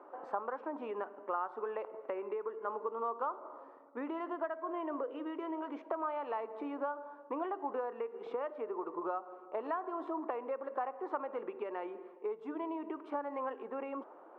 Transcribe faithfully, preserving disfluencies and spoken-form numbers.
സംപ്രേഷണം ചെയ്യുന്ന ക്ലാസ്സുകളുടെ time table നമുക്കൊന്ന് നോക്കാം. വീഡിയോയിലേക്ക് കടക്കുന്നതിന് മുമ്പ് ഈ വീഡിയോ നിങ്ങൾക്ക് ഇഷ്ടമായാൽ ലൈക്ക് ചെയ്യുക, നിങ്ങളുടെ കൂട്ടുകാരിലേക്ക് ഷെയർ ചെയ്ത് കൊടുക്കുക. എല്ലാ ദിവസവും ടൈം ടേബിൾ കറക്റ്റ് സമയത്ത് ലഭിക്കാനായി എജുവിൻ യൂട്യൂബ് ചാനൽ നിങ്ങൾ ഇതുവരെയും